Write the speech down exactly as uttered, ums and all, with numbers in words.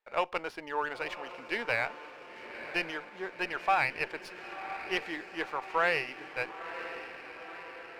openness in your organization where you can do that, then you're, you're then you're fine. If it's if you if you're afraid that